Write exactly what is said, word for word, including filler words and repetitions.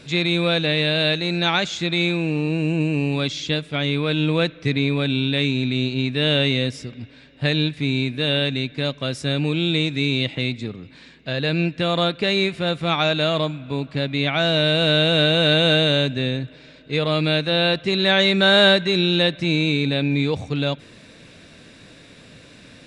وليال عشر والشفع والوتر والليل إذا يسر هل في ذلك قسم لذي حجر ألم تر كيف فعل ربك بعاد إرم ذات العماد التي لم يخلق